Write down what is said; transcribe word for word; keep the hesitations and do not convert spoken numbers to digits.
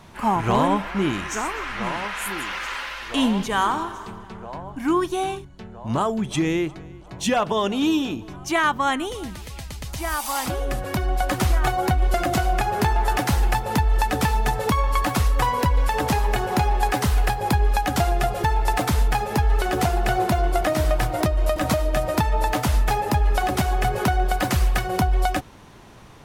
کاغذ نیست. اینجا روی موج جوانی جوانی جوانی